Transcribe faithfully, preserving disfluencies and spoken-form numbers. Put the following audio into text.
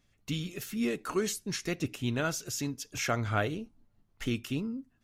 Die vier größten Städte Chinas sind Shanghai, Peking,